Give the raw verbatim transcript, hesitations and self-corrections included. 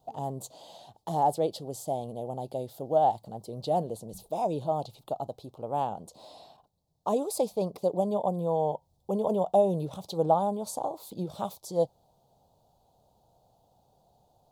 And uh, as Rachel was saying, you know, when I go for work and I'm doing journalism, it's very hard if you've got other people around. I also think that when you're on your when you're on your own, you have to rely on yourself. You have to